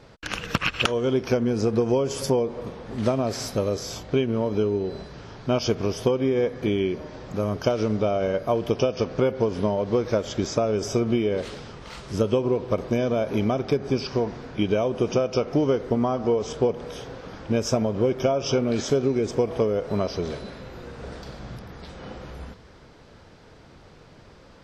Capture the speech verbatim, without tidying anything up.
Evo, velika mi je zadovoljstvo danas da vas primim ovde u naše prostorije i da vam kažem da je Auto Čačak prepoznao Odbojkaški savez Srbije za dobrog partnera i marketinškog i da je Auto Čačak uvek pomagao sport, ne samo odbojkaše, no i sve druge sportove u našoj zemlji.